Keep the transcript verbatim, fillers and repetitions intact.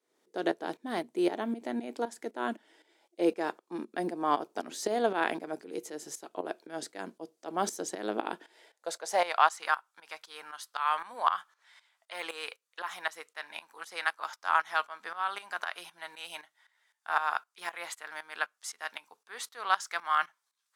todeta, että mä en tiedä, miten niitä lasketaan, eikä, enkä mä ole ottanut selvää, enkä mä kyllä itse asiassa ole myöskään ottamassa selvää, koska se ei ole asia, mikä kiinnostaa mua. Eli lähinnä sitten niin kuin siinä kohtaa on helpompi vaan linkata ihminen niihin ää, järjestelmiin, millä sitä niin kuin pystyy laskemaan,